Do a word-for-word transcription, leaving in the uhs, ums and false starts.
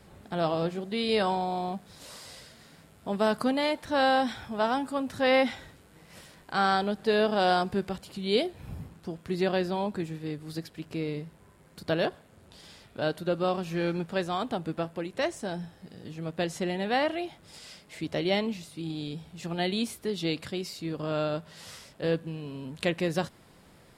Alors aujourd'hui, on, on va connaître, on va rencontrer un auteur un peu particulier, pour plusieurs raisons que je vais vous expliquer tout à l'heure. Euh, tout d'abord, je me présente un peu par politesse. Je m'appelle Selene Verri, je suis italienne, je suis journaliste, j'ai écrit sur euh, euh, quelques articles